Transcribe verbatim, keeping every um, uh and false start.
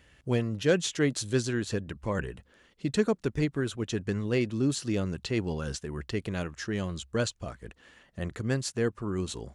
When Judge Straight's visitors had departed, he took up the papers which had been laid loosely on the table as they were taken out of Tryon's breast pocket and commenced their perusal.